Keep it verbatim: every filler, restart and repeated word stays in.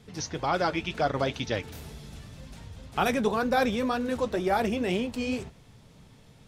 जिसके बाद आगे की कार्रवाई की जाएगी। हालांकि दुकानदार ये मानने को तैयार ही नहीं कि